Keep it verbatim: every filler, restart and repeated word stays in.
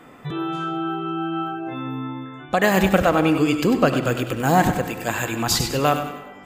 Pada hari pertama minggu itu, pagi-pagi benar ketika hari masih gelap,